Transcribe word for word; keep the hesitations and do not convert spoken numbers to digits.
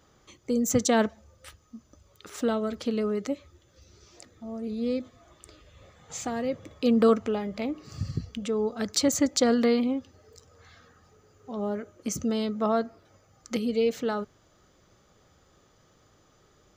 तीन से चार फ्लावर खिले हुए थे। और ये सारे इंडोर प्लांट हैं जो अच्छे से चल रहे हैं और इसमें बहुत धीरे फ्लावर